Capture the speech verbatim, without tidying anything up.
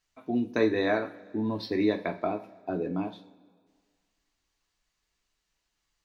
punta ideal uno sería capaz, además,